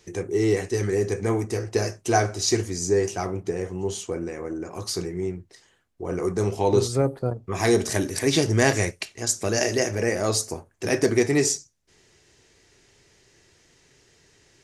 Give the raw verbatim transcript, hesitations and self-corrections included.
طب ايه هتعمل ايه؟ طب ناوي تعمل تع- تلعب التشيرف ازاي؟ تلعبه انت ايه، في النص ولا ولا اقصى اليمين ولا قدامه خالص؟ بالظبط. ما حاجه بتخلي خليش على دماغك يا اسطى. لا، لعبه رايقه يا اسطى. انت لعبت قبل كده تنس؟